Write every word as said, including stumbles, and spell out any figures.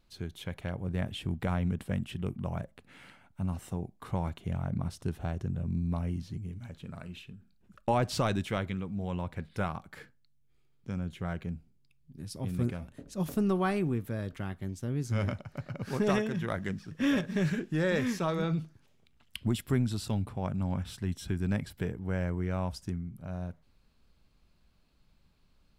to check out what the actual game adventure looked like. And I thought, crikey, I must have had an amazing imagination. I'd say the dragon looked more like a duck than a dragon. It's often it's often the way with uh, dragons, though, isn't it? Well, duck and dragons. Yeah. So, um, which brings us on quite nicely to the next bit where we asked him. Uh,